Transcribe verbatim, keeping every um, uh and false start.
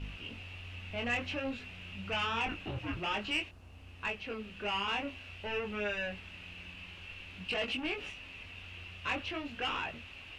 And I chose God over logic. I chose God over judgment. I chose God.